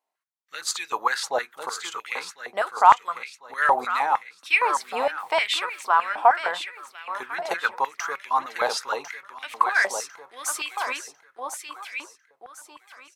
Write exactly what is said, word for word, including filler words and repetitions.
Let's do the Westlake Let's first, okay? Westlake no first, problem. Okay? Where are we now? Here is viewing now? Fish of Flower Harbor. Could we take a boat trip on the Westlake? Of course. We'll see three. We'll see three. We'll see three.